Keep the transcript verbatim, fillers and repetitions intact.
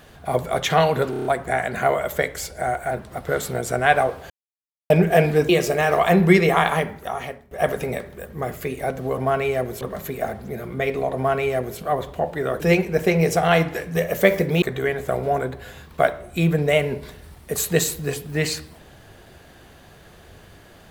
of a childhood like that and how it affects a, a, a person as an adult. And and with, as an adult, and really, I, I I had everything at my feet. I had the world money. I was at my feet. I you know made a lot of money. I was I was popular. The thing the thing is, I it affected me. I could do anything I wanted, but even then, it's this this this.